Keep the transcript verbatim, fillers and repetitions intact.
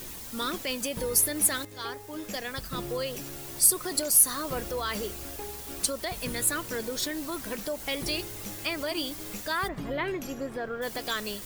मां पंहिंजे दोस्तनि सां कारपूल करण खां पोइ सुख जो साह वरितो आहे, छो त इन सां प्रदूषण बि घटि थो फैलिजे ऐं वरी कार हलाइण जी बि ज़रूरत कान्हे।